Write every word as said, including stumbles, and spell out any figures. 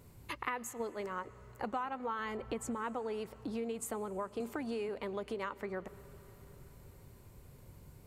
Absolutely not. Bottom line, it's my belief you need someone working for you and looking out for your